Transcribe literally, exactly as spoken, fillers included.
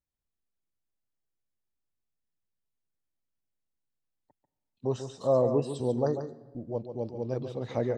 بص اه بص والله وال- وال- والله بص لك حاجه.